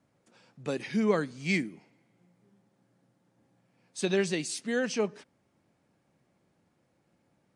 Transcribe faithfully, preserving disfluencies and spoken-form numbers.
But who are you? So there's a spiritual